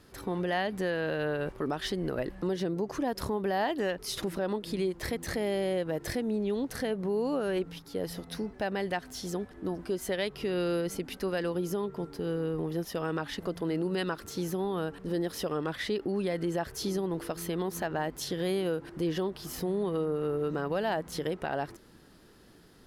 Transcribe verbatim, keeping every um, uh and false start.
Tremblade euh, pour le marché de Noël. Moi j'aime beaucoup la Tremblade, je trouve vraiment qu'il est très très bah, très mignon, très beau euh, et puis qu'il y a surtout pas mal d'artisans. Donc euh, c'est vrai que c'est plutôt valorisant quand euh, on vient sur un marché, quand on est nous-mêmes artisans, euh, de venir sur un marché où il y a des artisans. Donc forcément ça va attirer euh, des gens qui sont euh, bah, voilà, attirés par l'art.